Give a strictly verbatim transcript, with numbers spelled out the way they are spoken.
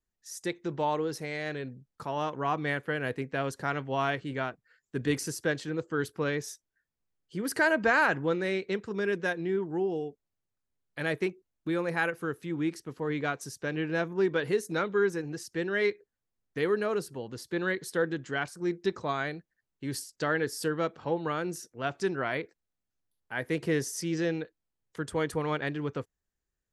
stick the ball to his hand and call out Rob Manfred. And I think that was kind of why he got the big suspension in the first place. He was kind of bad when they implemented that new rule. And I think we only had it for a few weeks before he got suspended inevitably, but his numbers and the spin rate, they were noticeable. The spin rate started to drastically decline. He was starting to serve up home runs left and right. I think his season for twenty twenty-one ended with a